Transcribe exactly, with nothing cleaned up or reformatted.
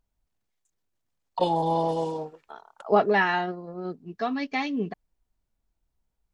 Ồ. Ờ, hoặc là có mấy cái người